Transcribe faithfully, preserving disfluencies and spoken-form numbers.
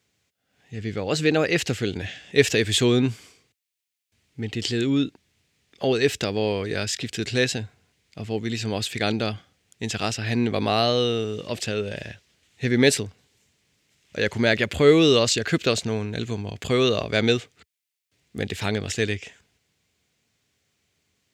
Ja, vi var også venner efterfølgende, efter episoden. Men det gled ud året efter, hvor jeg skiftede klasse, og hvor vi ligesom også fik andre interesser. Han var meget optaget af heavy metal. Og jeg kunne mærke, at jeg prøvede også, jeg købte også nogle album og prøvede at være med. Men det fangede mig slet ikke.